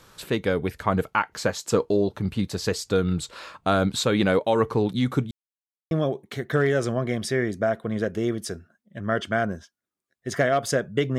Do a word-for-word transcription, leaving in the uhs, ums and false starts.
figure with kind of access to all computer systems. Um, so, you know, Oracle, you could... What Curry does in one game series back when he was at Davidson in March Madness. This guy upset big